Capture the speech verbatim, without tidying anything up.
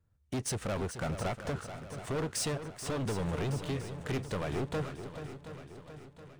и цифровых контрактах, Форексе, фондовом рынке, криптовалютах,